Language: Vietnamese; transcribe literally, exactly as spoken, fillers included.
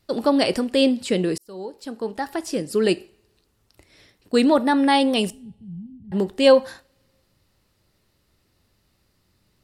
dụng công nghệ thông tin, chuyển đổi số trong công tác phát triển du lịch. Quý một năm nay, ngành mục tiêu